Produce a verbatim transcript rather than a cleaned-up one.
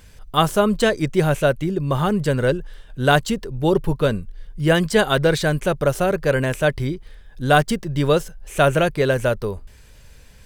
आसामच्या इतिहासातील महान जनरल लाचित बोरफुकन यांच्या आदर्शांचा प्रसार करण्यासाठी लाचित दिवस साजरा केला जातो.